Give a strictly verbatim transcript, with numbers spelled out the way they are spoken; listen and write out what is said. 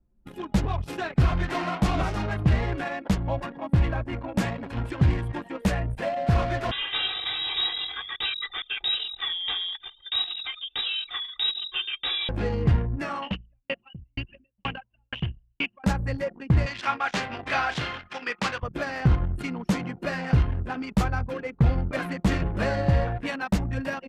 Sous le porche sec, gravé dans la roche. Maintenant reste les mêmes, on retranscrit la vie qu'on mène. Sur disque ou sur scène, c'est gravé dans non, pas la célébrité, je ramasse mon cash pour mes points de repère. Sinon je suis du père, l'ami pas la go, les compères c'est plus père. Rien à foutre de leur